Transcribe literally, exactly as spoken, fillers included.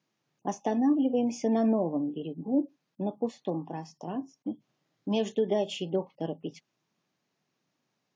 Останавливаемся на новом берегу, на пустом пространстве между дачей доктора Петьма